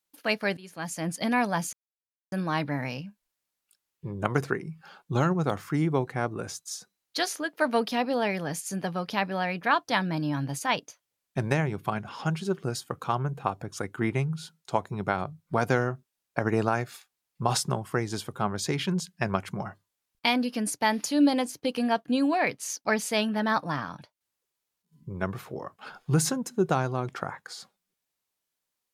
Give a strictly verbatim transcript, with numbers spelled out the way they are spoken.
Way for these lessons in our lesson library. Number three, learn with our free vocab lists. Just look for vocabulary lists in the vocabulary drop-down menu on the site. And there you'll find hundreds of lists for common topics like greetings, talking about weather, everyday life, must-know phrases for conversations, and much more. And you can spend two minutes picking up new words or saying them out loud. Number four, listen to the dialogue tracks.